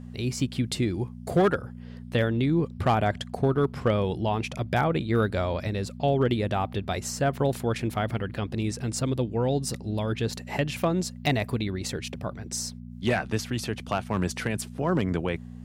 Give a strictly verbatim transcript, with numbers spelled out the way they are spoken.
A C Q two, Quarter. Their new product, Quarter Pro, launched about a year ago and is already adopted by several Fortune five hundred companies and some of the world's largest hedge funds and equity research departments. Yeah, this research platform is transforming the way